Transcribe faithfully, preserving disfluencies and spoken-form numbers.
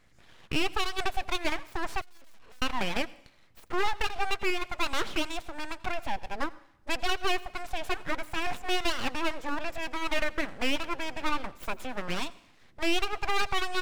ഈ ചലച്ചിത്രചിത്രങ്ങൾ സോഷ്യൽ മീഡിയയിൽ സ്കൂൾ പഠിക്കുന്ന കാലത്ത് തന്നെ ഷെനീഫ് മിമിക്രി ചെയ്തിരുന്നു. വിദ്യാഭ്യാസത്തിന് ശേഷം ഒരു സെയിൽസ്മാനായി അദ്ദേഹം ജോലി ചെയ്തതിനോടൊപ്പം നാടകവേദികളിലും സജീവമായി. നാടകത്തിലൂടെ തുടങ്ങിയ